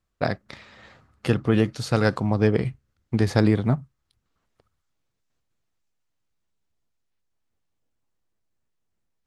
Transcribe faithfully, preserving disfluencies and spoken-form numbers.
para que el proyecto salga como debe de salir, ¿no?